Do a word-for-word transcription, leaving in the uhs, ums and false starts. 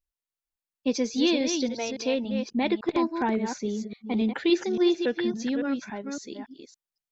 It is used in maintaining medical privacy and increasingly for consumer privacy.